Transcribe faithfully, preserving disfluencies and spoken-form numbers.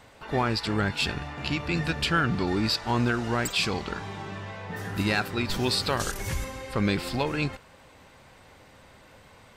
clockwise direction, keeping the turn buoys on their right shoulder. The athletes will start from a floating